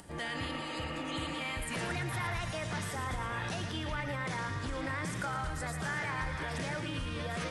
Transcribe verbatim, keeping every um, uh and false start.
Volem saber què passarà i qui guanyarà, i unes coses per altres hi hauria